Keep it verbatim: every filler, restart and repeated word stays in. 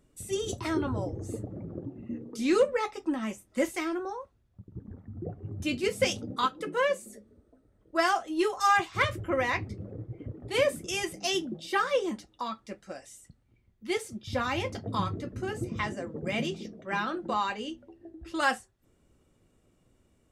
Sea animals. Do you recognize this animal? Did you say octopus? Well, you are half correct. This is a giant octopus. This giant octopus has a reddish brown body plus